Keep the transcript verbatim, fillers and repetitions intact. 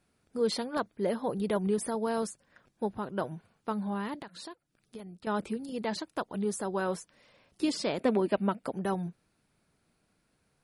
người sáng lập lễ hội nhi đồng New South Wales, một hoạt động văn hóa đặc sắc dành cho thiếu nhi đa sắc tộc ở New South Wales, chia sẻ tại buổi gặp mặt cộng đồng.